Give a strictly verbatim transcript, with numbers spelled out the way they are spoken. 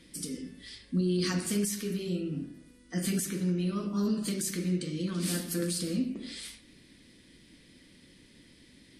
We had Thanksgiving, a Thanksgiving meal on Thanksgiving Day, on that Thursday.